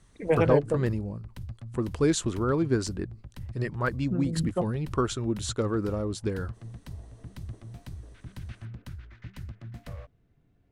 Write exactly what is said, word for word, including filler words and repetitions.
for help from anyone, for the place was rarely visited, and it might be weeks before any person would discover that I was there.